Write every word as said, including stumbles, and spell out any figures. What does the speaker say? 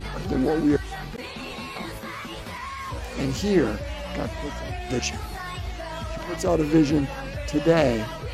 than what we are. And here, God puts out vision. He puts out a vision today